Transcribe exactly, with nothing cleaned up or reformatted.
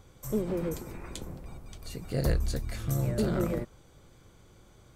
to get it to calm down.